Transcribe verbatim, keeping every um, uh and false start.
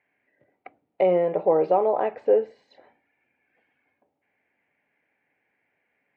and horizontal axis.